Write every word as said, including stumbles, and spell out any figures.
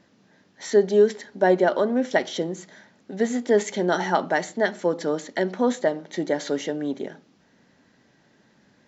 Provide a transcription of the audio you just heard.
Seduced by their own reflections, visitors cannot help but snap photos and post them to their social media.